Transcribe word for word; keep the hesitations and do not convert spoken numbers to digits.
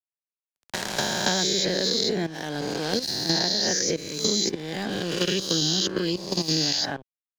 currículum